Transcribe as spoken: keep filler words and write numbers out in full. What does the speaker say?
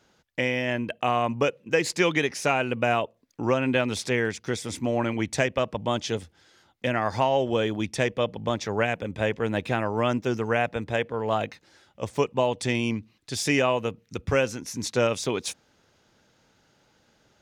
And um, but they still get excited about running down the stairs Christmas morning. We tape up a bunch of, in our hallway, we tape up a bunch of wrapping paper, and they kind of run through the wrapping paper like a football team to see all the, the presents and stuff. So it's